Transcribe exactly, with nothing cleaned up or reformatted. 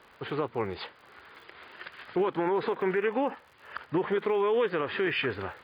Хочу запомнить. Вот мы на высоком берегу. Двухметровое озеро, все исчезло.